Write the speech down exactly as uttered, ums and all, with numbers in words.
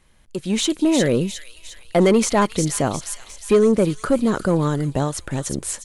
If you should marry, and then he stopped himself, feeling that he could not go on in Belle's presence.